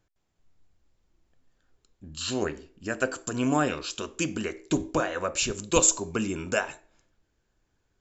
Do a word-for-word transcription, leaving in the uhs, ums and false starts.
джой я так понимаю что ты блядь тупая вообще в доску блин да